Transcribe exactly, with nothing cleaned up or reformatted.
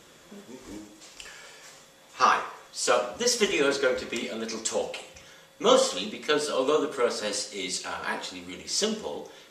Hi, so this video is going to be a little talky, mostly because although the process is uh, actually really simple,